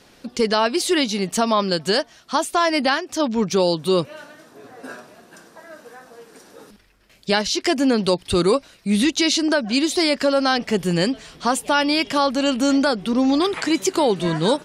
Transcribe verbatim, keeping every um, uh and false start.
Tedavi sürecini tamamladı, hastaneden taburcu oldu. Yaşlı kadının doktoru yüz üç yaşında virüse yakalanan kadının hastaneye kaldırıldığında durumunun kritik olduğunu,